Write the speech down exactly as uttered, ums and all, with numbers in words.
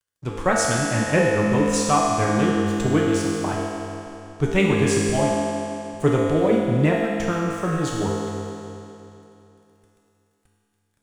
The pressman and editor both stopped their labors to witness the fight, but they were disappointed, for the boy never turned from his work.